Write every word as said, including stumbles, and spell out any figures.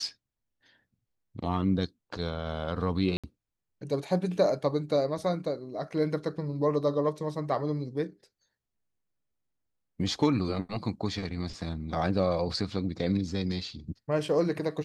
وعندك آه، الربيعي. انت بتحب انت، طب انت مثلا انت الاكل اللي انت بتاكله من بره ده جربت مثلا تعمله من البيت؟ مش كله يعني، ممكن كشري مثلا لو عايز اوصف لك بيتعمل ازاي ماشي. ماشي، قول لي كده